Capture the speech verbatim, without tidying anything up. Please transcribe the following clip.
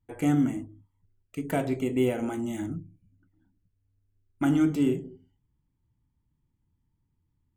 keme ki kati ki diro manyen ma nyuti